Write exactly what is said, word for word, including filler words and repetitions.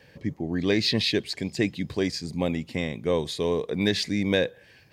People, relationships can take you places money can't go. So initially met